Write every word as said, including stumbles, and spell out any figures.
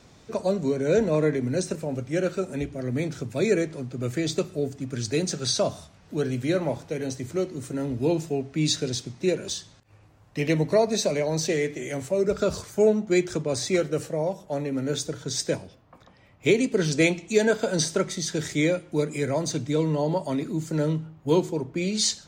Antwoorde nadat die minister van verdediging in die parlement geweier het om te bevestig of die president se gesag oor die weermag tydens die vlootoefening Willful Peace gerespekteer is. Die Demokratiese Alliansie het 'n eenvoudige grondwet gebaseerde vraag aan die minister gestel. Het die president enige instruksies gegee oor Iran se deelname aan die oefening Willful Peace